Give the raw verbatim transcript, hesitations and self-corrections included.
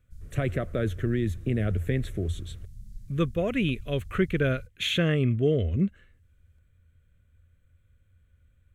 take up those careers in our defence forces. The body of cricketer Shane Warne